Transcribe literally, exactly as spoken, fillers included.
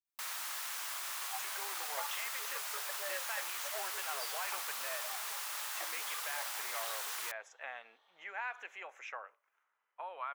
to go to the World Championship. This time he scores it on a wide open net to make it back to the R L C S, and you have to feel for Charlotte. Oh,